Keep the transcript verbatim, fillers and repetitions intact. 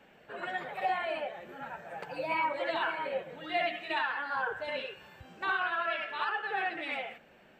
உள்ளே நிற்கிறார். சரி, நான் அவரை பார்க்க வேண்டுமே.